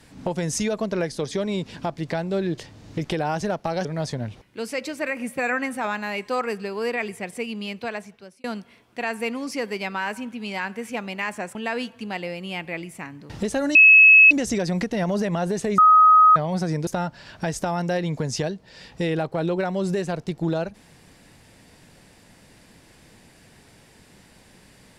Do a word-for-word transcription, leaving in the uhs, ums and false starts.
ofensiva contra la extorsión y aplicando el, el que la hace la paga nacional. Los hechos se registraron en Sabana de Torres luego de realizar seguimiento a la situación tras denuncias de llamadas intimidantes y amenazas con la víctima le venían realizando. Esta era una investigación que teníamos de más de seis Estábamos haciendo esta, a esta banda delincuencial, eh, la cual logramos desarticular.